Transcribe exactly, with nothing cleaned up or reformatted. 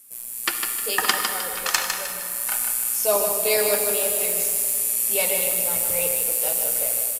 taking apart or something. So bear with me if there's, the editing's not great, but that's okay.